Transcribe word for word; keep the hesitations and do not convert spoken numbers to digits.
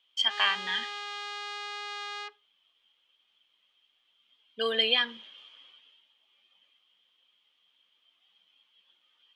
ชะการนะรู้หรือยัง